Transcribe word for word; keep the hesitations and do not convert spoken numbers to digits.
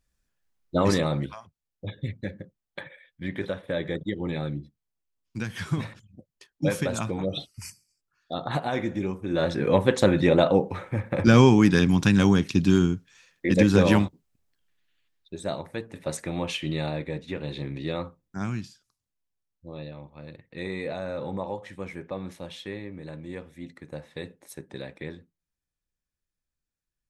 Là, Et on est c'est amis. ça. Vu que tu as fait Agadir, on est amis. D'accord. Où Ouais, fait parce que là? moi, je... Ah, Agadir, au village. En fait, ça veut dire là-haut. Là-haut, oui, dans les montagnes là-haut avec les deux, les deux avions. Exactement. C'est ça. En fait, parce que moi, je suis né à Agadir et j'aime bien. Ah oui. Ouais, en vrai. Et euh, au Maroc, tu vois, je vais pas me fâcher, mais la meilleure ville que tu as faite, c'était laquelle?